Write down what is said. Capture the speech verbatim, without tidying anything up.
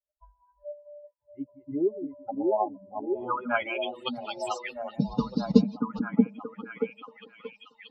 I'm really not good. It looks like something.